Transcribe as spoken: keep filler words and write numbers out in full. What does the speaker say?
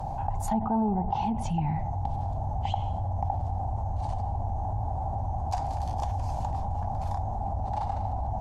It's like when we were kids here.